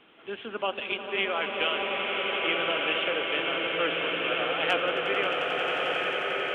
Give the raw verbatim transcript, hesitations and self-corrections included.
This is about the eighth video I've done, even though this should have been on the first one, but uh, I have other videos.